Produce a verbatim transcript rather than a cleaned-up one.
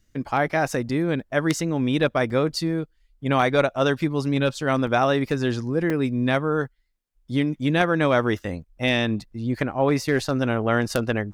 podcasts I do, and every single meetup I go to, you know, I go to other people's meetups around the Valley because there's literally never, you you never know everything. And you can always hear something or learn something or